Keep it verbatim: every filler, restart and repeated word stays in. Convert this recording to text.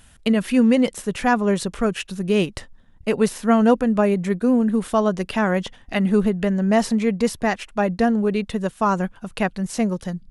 In a few minutes the travelers approached the gate. It was thrown open by a dragoon who followed the carriage, and who had been the messenger dispatched by Dunwoodie to the father of Captain Singleton.